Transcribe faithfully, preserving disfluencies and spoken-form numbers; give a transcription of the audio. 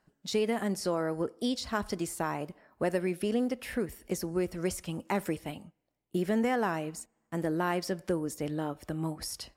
Jada and Zora will each have to decide whether revealing the truth is worth risking everything, even their lives and the lives of those they love the most.